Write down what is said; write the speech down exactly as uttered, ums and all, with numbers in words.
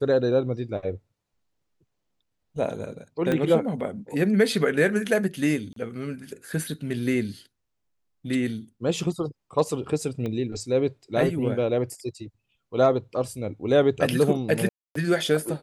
فرقه ريال مدريد لعيبه. لا لا لا، قول لي برشلونه كده. هو بقى يا ابني ماشي بقى، ريال مدريد لعبت ليل لما خسرت من الليل. ليل. ماشي، خسرت خسر خسرت من ليل، بس لعبت لعبت مين ايوه. بقى؟ لعبت السيتي ولعبت ارسنال ولعبت اتلتيكو قبلهم. اتلتيكو مدريد وحشه يا اسطى.